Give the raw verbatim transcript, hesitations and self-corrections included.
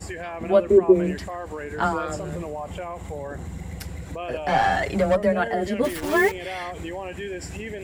You have what they problem in your carburetor, so um, that's something to watch out for. But, uh, uh, you know, what they're not eligible for. You want to do this even